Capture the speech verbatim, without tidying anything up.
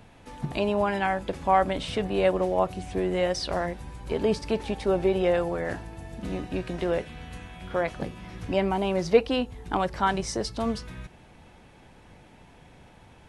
Anyone in our department should be able to walk you through this, or at least get you to a video where you, you can do it correctly. Again, my name is Vicki. I'm with Condé Systems.